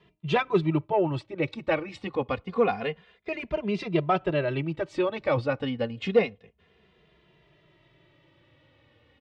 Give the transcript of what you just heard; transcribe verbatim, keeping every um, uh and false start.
Django sviluppò uno stile chitarristico particolare che gli permise di abbattere la limitazione causatagli dall'incidente.